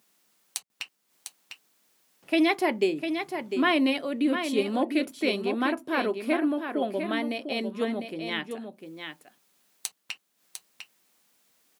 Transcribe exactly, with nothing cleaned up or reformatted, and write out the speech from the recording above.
Kenyatta Day. Kenyatta Day. Mae ne odiochieng' moket thenge mar paro ker mokwongo mane en Jomo Kenyatta.